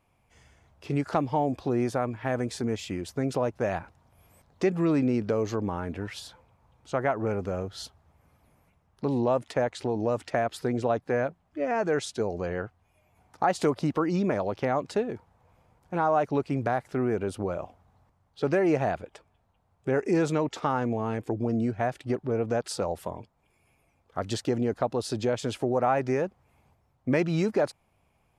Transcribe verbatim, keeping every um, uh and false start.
Can you come home, please? I'm having some issues. Things like that. Didn't really need those reminders, so I got rid of those. Little love texts, little love taps, things like that. Yeah, they're still there. I still keep her email account too, and I like looking back through it as well. So there you have it. There is no timeline for when you have to get rid of that cell phone. I've just given you a couple of suggestions for what I did. Maybe you've got